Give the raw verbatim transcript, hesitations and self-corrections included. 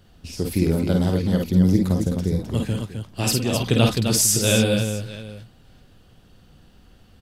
nicht so viel. Und dann habe ich mich auf die Musik konzentriert. Okay, okay. Hast du dir auch gedacht, du bist... Äh,